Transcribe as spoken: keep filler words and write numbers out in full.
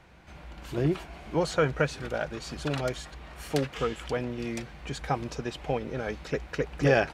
lead. What's so impressive about this, it's almost foolproof when you just come to this point, you know, click, click, click. Yeah.